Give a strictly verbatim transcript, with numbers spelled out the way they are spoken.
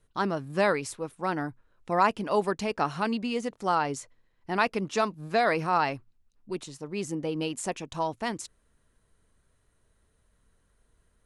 I'm a very swift runner, for I can overtake a honeybee as it flies, and I can jump very high, which is the reason they made such a tall fence.